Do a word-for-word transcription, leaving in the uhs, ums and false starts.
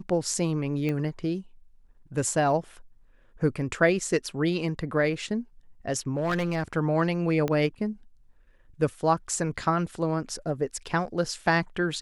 simple-seeming unity, the self, who can trace its reintegration as morning after morning we awaken, the flux and confluence of its countless factors